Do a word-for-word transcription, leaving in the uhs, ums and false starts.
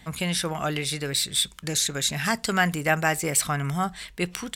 ممکنه شما آلرژی داشته باشین. حتی من دیدم بعضی از خانم‌ها به پودر